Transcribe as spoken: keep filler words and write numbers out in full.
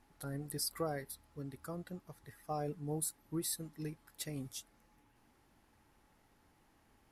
Time describes when the content of the file most recently changed.